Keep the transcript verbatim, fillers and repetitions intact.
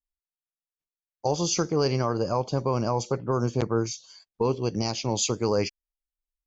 Also circulating are the "El Tiempo" and "El Espectador" newspapers, both with national circulation.